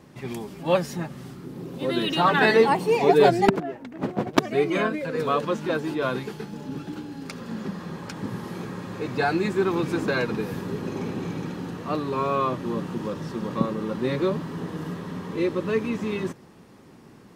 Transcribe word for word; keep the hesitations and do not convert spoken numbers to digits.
देखिए वापस कैसी जा रही जानी सिर्फ उससे साइड दे। अल्लाह अकबर सुभान अल्लाह। देखो ये पता है कि